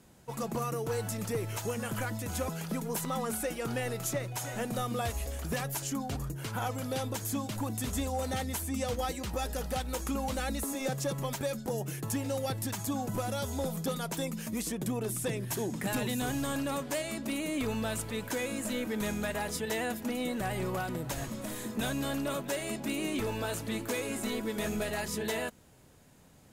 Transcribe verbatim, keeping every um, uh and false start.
Talk about a wedding day. When I crack the joke, you will smile and say your man a check. And I'm like, that's true. I remember too. Could to deal when I see ya. Why you back? I got no clue. Now I see ya chep on people. Didn't know what to do, but I've moved on. I think you should do the same too. Calling no no no baby, you must be crazy. Remember that you left me, now you want me back. No no no baby, you must be crazy. Remember that you left